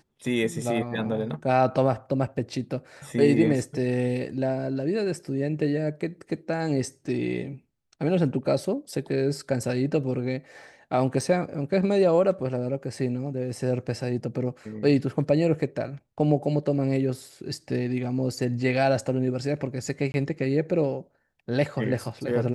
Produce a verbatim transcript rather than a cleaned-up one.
Sí, sí, sí, dándole, No, ¿no? acá tomas, tomas pechito. Oye, Sí, dime, este. este, la, la vida de estudiante ya, ¿qué, qué tan, este, al menos en tu caso, sé que es cansadito porque, aunque sea, aunque es media hora, pues la verdad que sí, ¿no? Debe ser pesadito, pero, oye, ¿y tus compañeros qué tal? ¿Cómo, cómo toman ellos, este, digamos, el llegar hasta la universidad? Porque sé que hay gente que vive, pero lejos, Sí, lejos, sí, lejos de